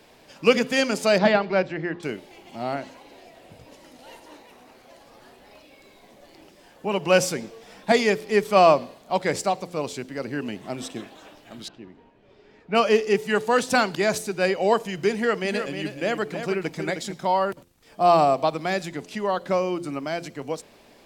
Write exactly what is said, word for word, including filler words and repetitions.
Look at them and say, hey, I'm glad you're here too. All right. What a blessing. Hey, if, if um, okay, stop the fellowship. You got to hear me. I'm just kidding. I'm just kidding. No, if you're a first-time guest today, or if you've been here a minute and you've never completed a connection card, uh, by the magic of Q R codes and the magic of what's